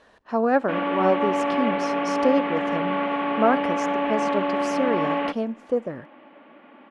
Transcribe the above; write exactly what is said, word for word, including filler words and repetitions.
However, while these kings stayed with him, Marcus, the president of Syria, came thither.